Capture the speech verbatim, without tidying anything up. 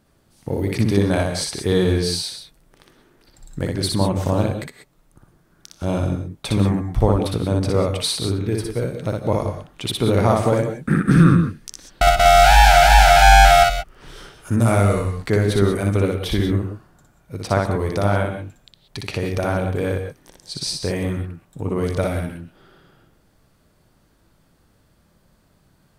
What we can do next is make this monophonic. And turn the importance of Mento up just a little bit, like, well, just below halfway. And now go to envelope two, attack all the way down, decay down a bit, sustain all the way down.